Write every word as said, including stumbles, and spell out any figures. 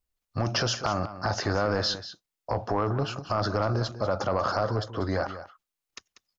Muchos van a ciudades o pueblos más grandes para trabajar o estudiar.